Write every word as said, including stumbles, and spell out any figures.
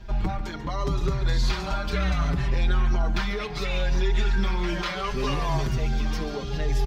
Popping ballers of that shit, and all my real blood niggas know where I'm from. Take you to a place